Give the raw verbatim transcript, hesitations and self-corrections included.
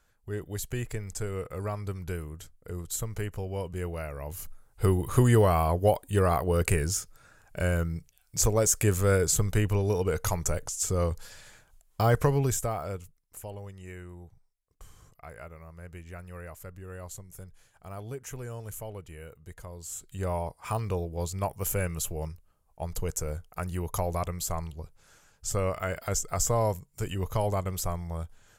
we're, we're speaking to a random dude who some people won't be aware of, who, who you are, what your artwork is. Um, so let's give uh, some people a little bit of context. So I probably started following you, I, I don't know, maybe January or February or something. And I literally only followed you because your handle was not the famous one on Twitter and you were called Adam Sandler. So I, I, I saw that you were called Adam Sandler